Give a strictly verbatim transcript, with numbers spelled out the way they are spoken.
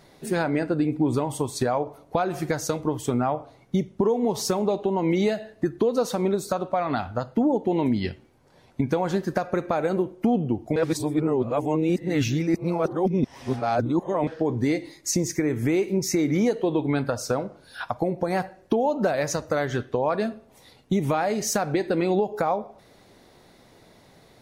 Ferramenta de inclusão social, qualificação profissional e promoção da autonomia de todas as famílias do Estado do Paraná, da tua autonomia. Então a gente está preparando tudo com poder se inscrever, inserir a tua documentação, acompanhar toda essa trajetória e vai saber também o local